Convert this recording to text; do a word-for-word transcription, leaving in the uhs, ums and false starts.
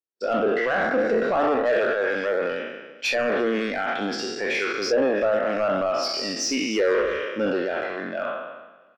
On the draft, they find an edit as a rather challenging, optimistic picture presented by Elon Musk and C E O Linda Yaccarino.